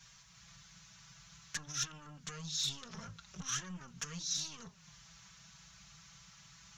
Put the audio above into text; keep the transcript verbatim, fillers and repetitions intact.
Ты уже надоела, уже надоел.